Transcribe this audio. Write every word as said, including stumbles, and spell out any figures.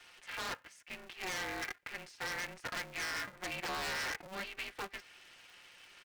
top skincare concerns on your radar? Will you be focused